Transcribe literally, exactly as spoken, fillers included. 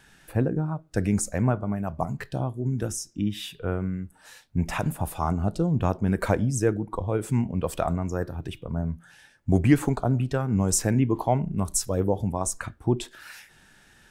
Fälle gehabt. Da ging es einmal bei meiner Bank darum, dass ich ähm, ein T A N-Verfahren hatte und da hat mir eine K I sehr gut geholfen und auf der anderen Seite hatte ich bei meinem Mobilfunkanbieter ein neues Handy bekommen. Nach zwei Wochen war es kaputt.